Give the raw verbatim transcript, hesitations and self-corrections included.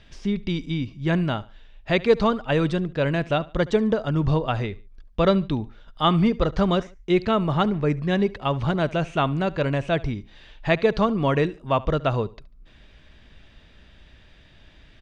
CTE यांना hackathon आयोजन करण्याचा प्रचंड अनुभव आहे, परंतु आम्ही प्रथमच एका महान वैज्ञानिक आव्हानाचा सामना करण्यासाठी हॅकेथॉन मॉडेल वापरत आहोत.